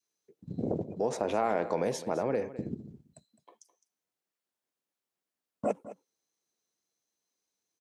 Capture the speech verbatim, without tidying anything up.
¿Vos allá comés malambre?